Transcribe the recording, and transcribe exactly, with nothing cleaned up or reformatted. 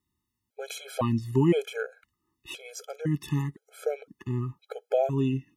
When she finds Voyager, she is under attack from the Kabali